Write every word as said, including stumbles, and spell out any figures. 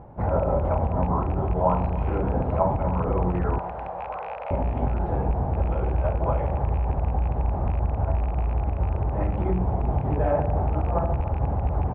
Uh, Councilmember one should have been Councilmember O'Leary, and he presented and voted that way. Thank you. Can you do that?